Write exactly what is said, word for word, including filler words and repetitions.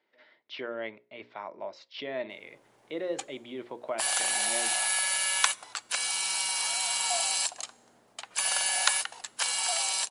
during a fat loss journey? It is a beautiful question.